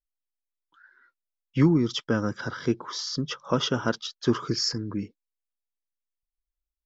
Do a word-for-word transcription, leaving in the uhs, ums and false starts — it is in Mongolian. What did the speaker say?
Юу ирж байгааг харахыг хүссэн ч хойшоо харж зүрхэлсэнгүй.